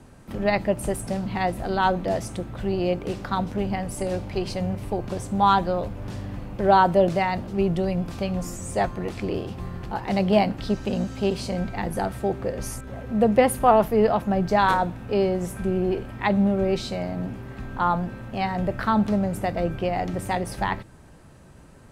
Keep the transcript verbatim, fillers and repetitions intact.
The record system has allowed us to create a comprehensive patient-focused model rather than we doing things separately. Uh, and again, keeping patient as our focus. The best part of, it, of my job is the admiration um, and the compliments that I get, the satisfaction.